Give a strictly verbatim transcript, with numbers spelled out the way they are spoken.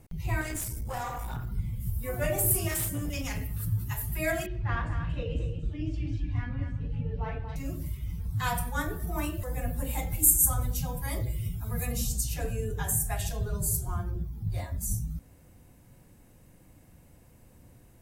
Parents, welcome. You're going to see us moving at a fairly fast pace. Please use your cameras if you would like to. At one point, we're going to put headpieces on the children, and we're going to sh show you a special little swan dance.